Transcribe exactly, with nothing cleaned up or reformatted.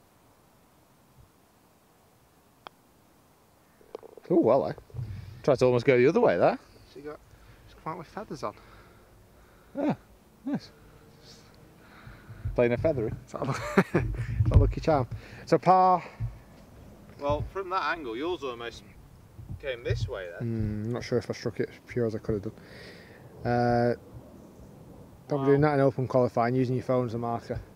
Oh, well, I tried to almost go the other way there. So you got just come out with feathers on. Yeah, nice. Playing a feathery. It's a lucky charm. So par. Well, from that angle, yours almost came this way then. Mm, I'm not sure if I struck it as pure as I could have done. Uh, probably wow. Doing that in open qualifying, using your phone as a marker.